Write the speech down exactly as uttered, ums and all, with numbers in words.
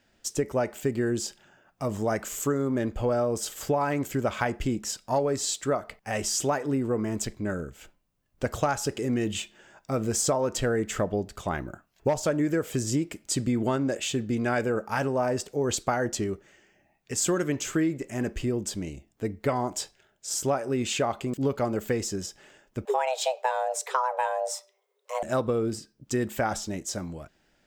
stick-like figures of like Froome and Poels flying through the high peaks always struck a slightly romantic nerve, the classic image of the solitary troubled climber. Whilst I knew their physique to be one that should be neither idolized or aspired to, it sort of intrigued and appealed to me. The gaunt, slightly shocking look on their faces, the pointy cheekbones, collarbones, and elbows did fascinate somewhat.